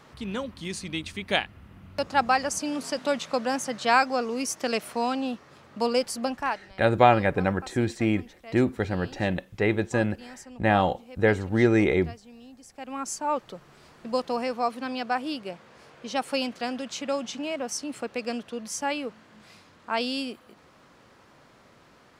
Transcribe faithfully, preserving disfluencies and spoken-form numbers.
que não quis se identificar. Eu trabalho assim no setor de cobrança de água, luz, telefone, boletos bancários. Down at the bottom, we got the number two seed, Duke, versus number ten, Davidson. Now, there's really a... Disse que era um assalto e botou o revólver na minha barriga. E já foi entrando, tirou o dinheiro assim, foi pegando tudo e saiu. Aí